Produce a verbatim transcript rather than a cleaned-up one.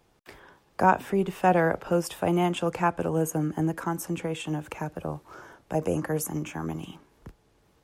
Gottfried Feder opposed financial capitalism and the concentration of capital by bankers in Germany.